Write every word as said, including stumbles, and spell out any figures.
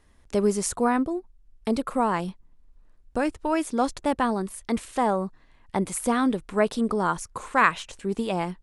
There was a scramble and a cry. Both boys lost their balance and fell, and the sound of breaking glass crashed through the air.